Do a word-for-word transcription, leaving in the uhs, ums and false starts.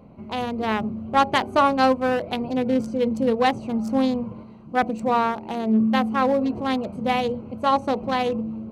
and um, brought that song over and introduced it into the Western swing repertoire, and that's how we'll be playing it today. It's also played